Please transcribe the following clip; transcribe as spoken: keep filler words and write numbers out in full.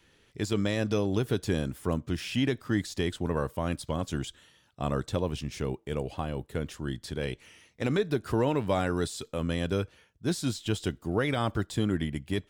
is Amanda Lifferton from Pusheta Creek Steaks, one of our fine sponsors on our television show in Ohio Country Today. And amid the coronavirus, Amanda, this is just a great opportunity to get